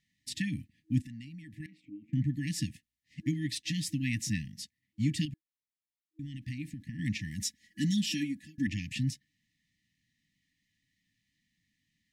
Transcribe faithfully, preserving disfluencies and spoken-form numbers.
too, with the Name Your Price tool from Progressive. It works just the way it sounds. You tell you want to pay for car insurance, and they'll show you coverage options